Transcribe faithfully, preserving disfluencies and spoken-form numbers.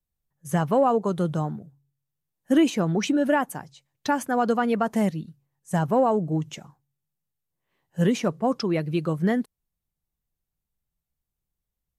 Zawołał go do domu. Rysio, musimy wracać. Czas na ładowanie baterii. Zawołał Gucio. Rysio poczuł, jak w jego wnętrzu